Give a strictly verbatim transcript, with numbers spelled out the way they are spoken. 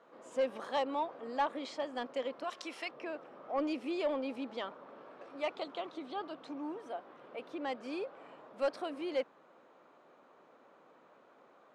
C'est vraiment la richesse d'un territoire qui fait qu'on y vit et on y vit bien. Il y a quelqu'un qui vient de Toulouse et qui m'a dit « Votre ville est